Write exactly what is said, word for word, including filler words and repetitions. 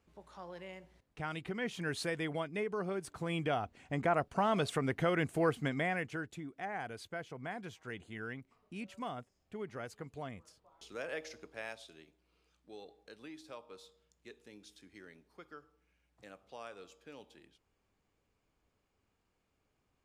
We'll call it in. County commissioners say they want neighborhoods cleaned up and got a promise from the code enforcement manager to add a special magistrate hearing each month to address complaints. So that extra capacity will at least help us get things to hearing quicker and apply those penalties.